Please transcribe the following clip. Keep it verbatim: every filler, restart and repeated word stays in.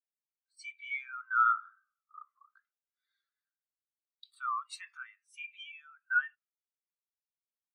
C P U, nah. Oh, fuck. So I'm just gonna tell you, C P U nine